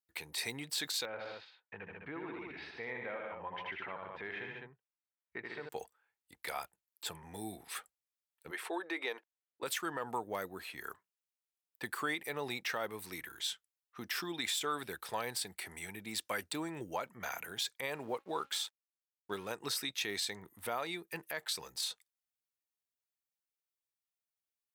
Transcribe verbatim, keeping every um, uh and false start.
continued success, and an ability to stand out amongst your competition, it's simple. You got to move. Now, before we dig in, let's remember why we're here. To create an elite tribe of leaders who truly serve their clients and communities by doing what matters and what works, relentlessly chasing value and excellence.